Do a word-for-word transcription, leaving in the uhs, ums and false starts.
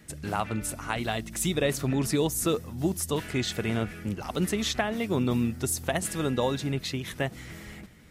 Lebenshighlight gewesen. Wir haben es von Mursi Ossen. Woodstock ist für ihn eine Lebenseinstellung und um das Festival und all seine Geschichten